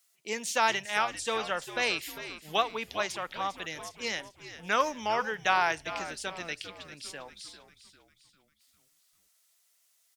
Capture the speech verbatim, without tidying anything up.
Inside and out, so is our faith, what we place our confidence in. No martyr dies because of something they keep to themselves.